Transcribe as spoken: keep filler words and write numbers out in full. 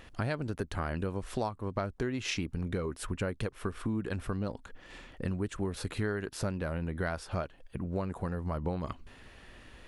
I happened at the time to have a flock of about thirty sheep and goats, which I kept for food and for milk, and which were secured at sundown in a grass hut at one corner of my boma.